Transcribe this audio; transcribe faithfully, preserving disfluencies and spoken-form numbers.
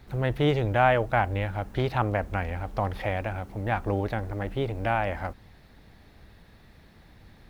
ทำไมพี่ถึงได้โอกาสนี้ครับพี่ทำแบบไหนครับตอนแคสอะครับผมอยากรู้จังทำไมพี่ถึงได้อะครับ